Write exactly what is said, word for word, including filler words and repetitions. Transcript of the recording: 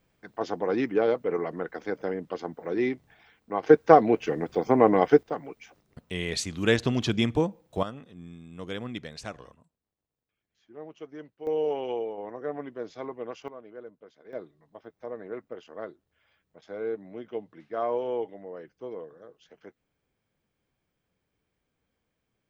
pasa por allí, ya, ya, pero las mercancías también pasan por allí. Nos afecta mucho, en nuestra zona nos afecta mucho. Eh, si dura esto mucho tiempo, Juan, no queremos ni pensarlo, ¿no? Si dura mucho tiempo, no queremos ni pensarlo, pero no solo a nivel empresarial, nos va a afectar a nivel personal. Va a ser muy complicado cómo va a ir todo, ¿no? Se afecta